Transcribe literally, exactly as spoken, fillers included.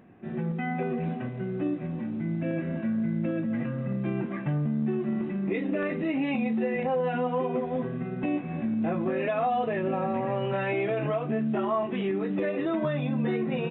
It's nice to hear you say hello. I've waited all day long. I even wrote this song for you. It's strange the way you make me